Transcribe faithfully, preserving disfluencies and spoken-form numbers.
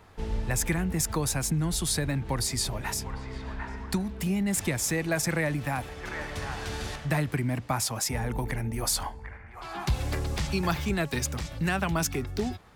Las grandes cosas no suceden por sí solas. Tú tienes que hacerlas realidad. Da el primer paso hacia algo grandioso. Imagínate esto, nada más que tú